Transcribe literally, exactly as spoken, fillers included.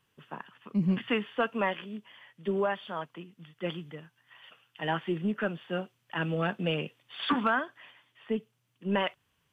faire. Mm-hmm. C'est ça que Marie doit chanter, du Dalida. Alors, c'est venu comme ça à moi, mais souvent, c'est ma,